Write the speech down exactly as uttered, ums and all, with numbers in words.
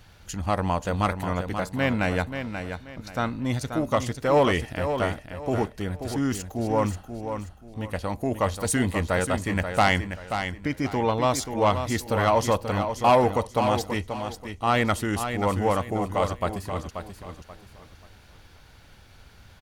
syksyn harmauteen markkinoilla pitäisi mennä. Ja, mennä ja niinhän se kuukausi sitten oli, että oli, että puhuttiin, että syyskuu on, mikä se on kuukausista synkintä, jota sinne päin. Piti tulla laskua, historia osoittanut aukottomasti, aina syyskuu on huono kuukausi, paitsi